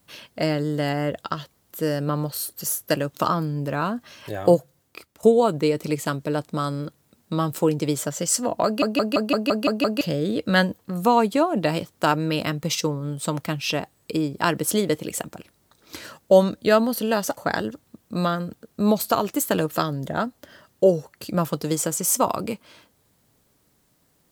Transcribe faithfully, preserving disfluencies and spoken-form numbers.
eller att eh, man måste ställa upp för andra. Ja. Och på det till exempel att man, man får inte visa sig svag. Okej, men vad gör detta med en person som kanske i arbetslivet till exempel? Om jag måste lösa själv, man måste alltid ställa upp för andra och man får inte visa sig svag.